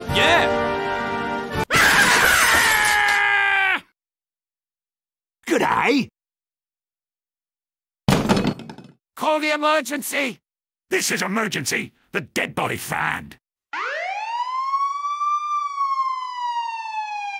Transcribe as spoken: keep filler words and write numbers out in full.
Yeah! Ah! G'day! Call the emergency! This is emergency! The dead body found!